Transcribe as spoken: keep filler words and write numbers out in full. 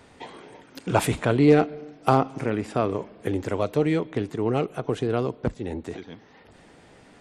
La Fiscalía ha realizado el interrogatorio que el Tribunal ha considerado pertinente. Sí, sí.